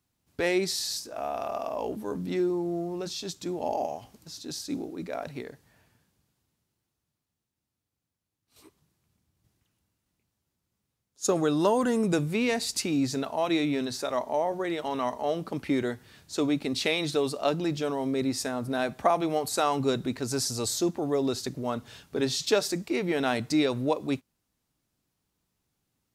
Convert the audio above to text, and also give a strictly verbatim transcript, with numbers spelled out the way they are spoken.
base, uh, overview. Let's just do all. Let's just see what we got here. So we're loading the V S Ts and the audio units that are already on our own computer so we can change those ugly General MIDI sounds. Now, it probably won't sound good because this is a super realistic one, but it's just to give you an idea of what we